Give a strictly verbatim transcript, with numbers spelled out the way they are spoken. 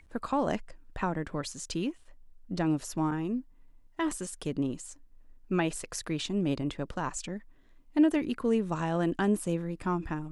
For colic, powdered horse's teeth, dung of swine, ass's kidneys, mice excretion made into a plaster, and other equally vile and unsavory compounds.